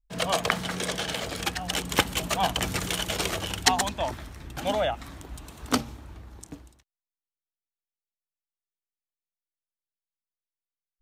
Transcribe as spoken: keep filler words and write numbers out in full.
あああ、ほんともろや。